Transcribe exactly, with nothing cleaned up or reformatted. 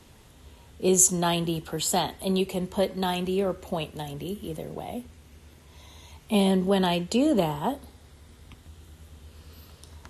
is ninety percent. And you can put ninety or zero point nine zero either way. And when I do that,